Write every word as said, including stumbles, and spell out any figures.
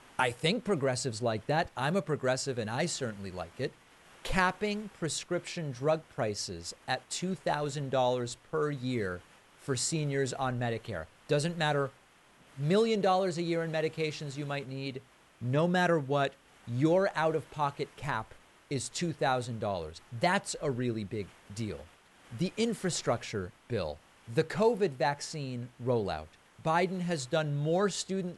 I think progressives like that. I'm a progressive and I certainly like it. Capping prescription drug prices at two thousand dollars per year for seniors on Medicare. Doesn't matter, million dollars a year in medications you might need, no matter what, your out-of-pocket cap is two thousand dollars. That's a really big deal. The infrastructure bill, the COVID vaccine rollout. Biden has done more student